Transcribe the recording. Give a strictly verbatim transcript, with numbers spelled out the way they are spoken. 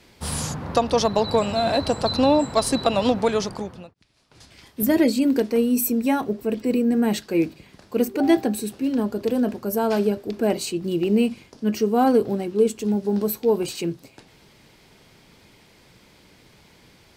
Там теж балкон, це окно посипано, ну, більш уже крупно. Зараз жінка та її сім'я у квартирі не мешкають. Кореспондентам Суспільного Катерина показала, як у перші дні війни ночували у найближчому бомбосховищі.